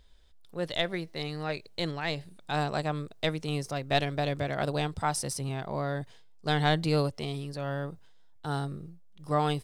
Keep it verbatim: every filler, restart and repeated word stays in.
with everything, like in life, uh, like I'm everything is like better and better and better, or the way I'm processing it, or learn how to deal with things, or um, growing